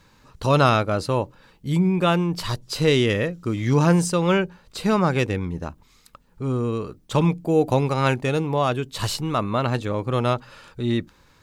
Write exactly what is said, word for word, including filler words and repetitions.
더 나아가서 인간 자체의 그 유한성을 체험하게 됩니다. 그 젊고 건강할 때는 뭐 아주 자신만만하죠. 그러나 이